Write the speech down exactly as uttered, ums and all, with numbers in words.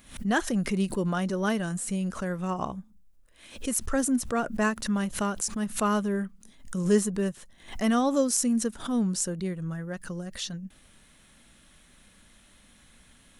Nothing could equal my delight on seeing Clerval. His presence brought back to my thoughts my father, Elizabeth, and all those scenes of home so dear to my recollection.